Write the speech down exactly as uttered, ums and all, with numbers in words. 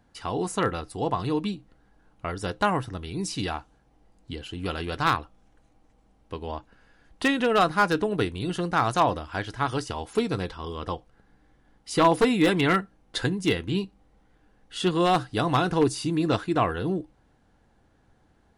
乔四儿的左膀右臂，而在道上的名气啊，也是越来越大了。不过，真正让他在东北名声大噪的，还是他和小飞的那场恶斗。小飞原名陈建斌，是和杨馒头齐名的黑道人物。